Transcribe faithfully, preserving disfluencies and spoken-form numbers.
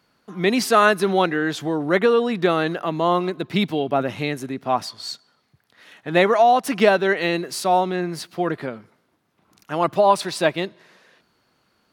Many signs and wonders were regularly done among the people by the hands of the apostles. And they were all together in Solomon's portico. I want to pause for a second